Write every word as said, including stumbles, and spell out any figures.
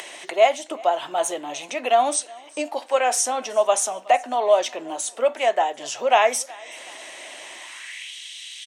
crédito para armazenagem de grãos, incorporação de inovação tecnológica nas propriedades rurais,